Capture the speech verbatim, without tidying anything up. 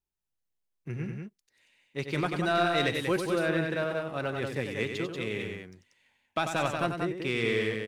Ujú. Es que más que nada el esfuerzo de haber entrado a la universidad, y de hecho eh, pasa bastante que